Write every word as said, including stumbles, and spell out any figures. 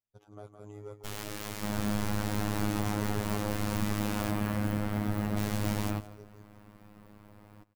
مکانی و